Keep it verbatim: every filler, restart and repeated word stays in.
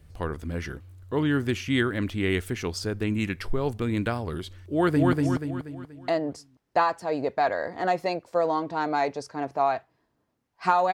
part of the measure. Earlier this year, M T A officials said they needed twelve billion dollars, or they... Or they, or they, or they, or they and that's how you get better. And I think for a long time, I just kind of thought, how